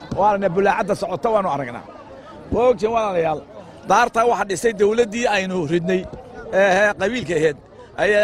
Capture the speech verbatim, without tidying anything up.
waana bulaacada socota waanu aragnaa boogti walaalayaal daarta waxa dhisay dawladdii aynu ridnay ee qabiilka ahayd